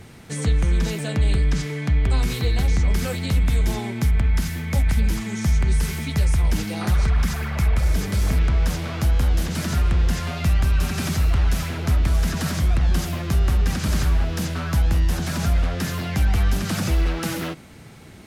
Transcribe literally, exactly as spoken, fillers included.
C'est plus raisonné. Parmi les lâches employés du bureau, aucune couche ne suffit à son regard.